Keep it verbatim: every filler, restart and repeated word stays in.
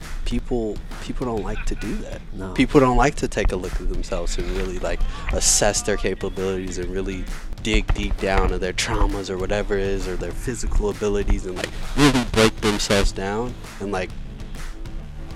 people people don't like to do that. No. People don't like to take a look at themselves and really like assess their capabilities and really dig deep down to their traumas or whatever it is, or their physical abilities, and like really break themselves down and like